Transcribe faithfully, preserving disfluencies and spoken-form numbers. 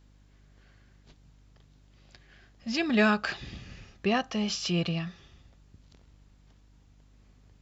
земляк пятая серия